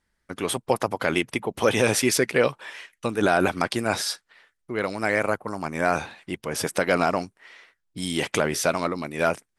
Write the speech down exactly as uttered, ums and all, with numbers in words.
incluso postapocalíptico podría decirse, creo, donde la- las máquinas tuvieron una guerra con la humanidad y pues estas ganaron y esclavizaron a la humanidad.